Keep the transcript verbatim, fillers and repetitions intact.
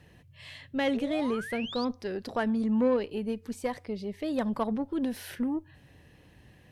Malgré les cinquante-trois mille mots et des poussières que j'ai fait, il y a encore beaucoup de flou.